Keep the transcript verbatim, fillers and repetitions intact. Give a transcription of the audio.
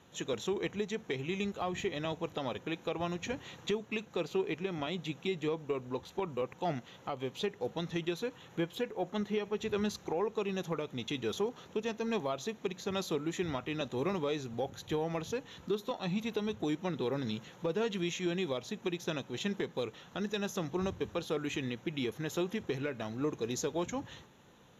શું કરશો એટલે જે પહેલી લિંક આવશે એના ઉપર તમારે ક્લિક કરવાનું છે। જેવું ક્લિક કરશો એટલે my GK job dot blogspot dot com આ વેબસાઇટ ઓપન થઈ જશે। વેબસાઇટ ઓપન થયા પછી તમે સ્ક્રોલ કરીને થોડાક નીચે જશો તો ત્યાં તમને વાર્ષિક પરીક્ષાના સોલ્યુશન માટેના ધોરણ વાઇઝ બોક્સ જોવા મળશે। દોસ્તો અહીંથી તમે કોઈ પણ ધોરણની બધા જ વિષયોની વાર્ષિક પરીક્ષાના ક્વેશ્ચન પેપર અને તેના સંપૂર્ણ પેપર સોલ્યુશનની પીડીએફને સૌથી પહેલાં ડાઉનલોડ કરી શકો છો।